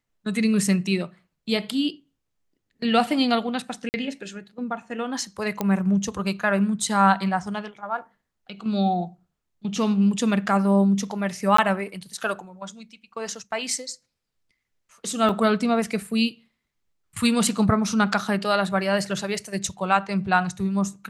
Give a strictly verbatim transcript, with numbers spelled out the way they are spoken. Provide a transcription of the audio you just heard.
No tiene ningún sentido. Y aquí lo hacen en algunas pastelerías, pero sobre todo en Barcelona se puede comer mucho, porque claro, hay mucha, en la zona del Raval hay como mucho, mucho mercado, mucho comercio árabe. Entonces, claro, como es muy típico de esos países, es una locura. La última vez que fui, fuimos y compramos una caja de todas las variedades, lo sabía hasta de chocolate, en plan, estuvimos,